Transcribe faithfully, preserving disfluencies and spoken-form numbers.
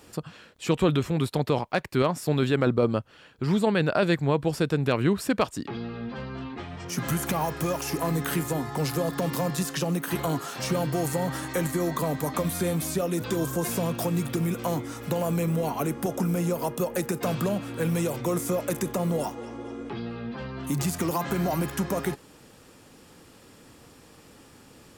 sur toile de fond de Stentor Acte un, son neuvième album. Je vous emmène avec moi pour cette interview, c'est parti. Je suis plus qu'un rappeur, je suis un écrivain. Quand je veux entendre un disque, j'en écris un. Je suis un bovin, élevé au grain. Pas comme C M C à l'été au Fossin, Chronique deux mille un. Dans la mémoire, à l'époque où le meilleur rappeur était un blanc et le meilleur golfeur était un noir. Ils disent que le rap est mort mais que Tupac est...